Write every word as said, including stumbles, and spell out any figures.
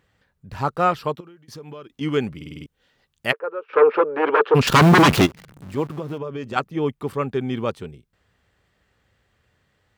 ঢাকা, সতেরোই December UNB. একাদশ সংসদ নির্বাচন সামনে রেখে জোটবদ্ধভাবে জাতীয় ঐক্যফ্রন্টের নির্বাচনী